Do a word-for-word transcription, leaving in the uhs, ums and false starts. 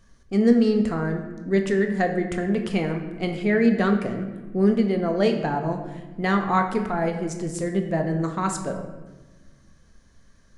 In the meantime, Richard had returned to camp, and Harry Duncan, wounded in a late battle, now occupied his deserted bed in the hospital.